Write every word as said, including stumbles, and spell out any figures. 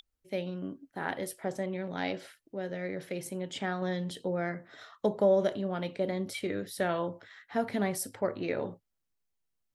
thing that is present in your life, whether you're facing a challenge or a goal that you want to get into. So how can I support you?